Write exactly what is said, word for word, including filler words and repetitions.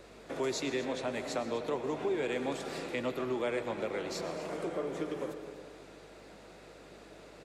Pues iremos anexando otros grupos y veremos en otros lugares donde realizarlo.